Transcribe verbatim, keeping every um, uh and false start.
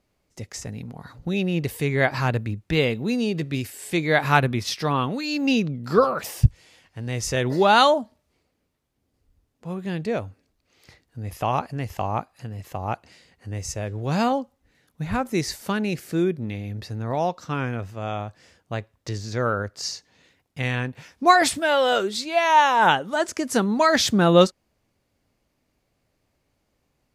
sticks anymore. We need to figure out how to be big. We need to be figure out how to be strong. We need girth. And they said, well, what are we going to do? And they thought and they thought and they thought. And they said, well, we have these funny food names and they're all kind of uh, like desserts. And marshmallows, yeah, let's get some marshmallows.